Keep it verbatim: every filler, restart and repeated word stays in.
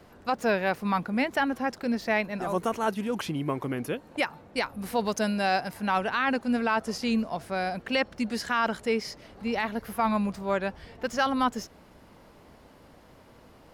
Wat er uh, voor mankementen aan het hart kunnen zijn. En ja, ook... Want dat laten jullie ook zien, die mankementen? Ja, ja bijvoorbeeld een, uh, een vernauwde aarde kunnen we laten zien. Of uh, een klep die beschadigd is, die eigenlijk vervangen moet worden. Dat is allemaal te